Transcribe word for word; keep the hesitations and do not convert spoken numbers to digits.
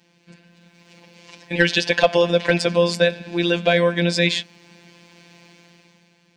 And here's just a couple of the principles that we live by organization.